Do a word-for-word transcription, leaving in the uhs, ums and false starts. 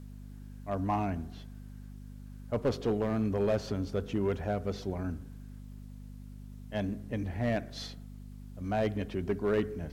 our minds. Help us to learn the lessons that you would have us learn and enhance the magnitude, the greatness